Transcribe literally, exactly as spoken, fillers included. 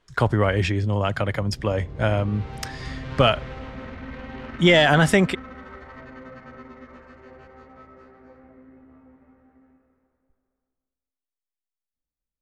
copyright issues and all that kind of come into play. Um, but yeah, and I think